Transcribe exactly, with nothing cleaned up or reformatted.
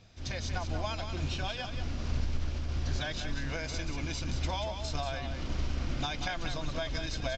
Test number one I couldn't show you. It's actually reversed into a Nissan Patrol, so no cameras on the back of this wagon.